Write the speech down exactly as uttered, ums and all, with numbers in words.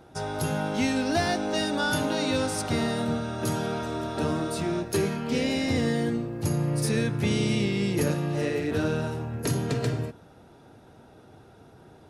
You let them under your skin. Don't you begin to be a hater.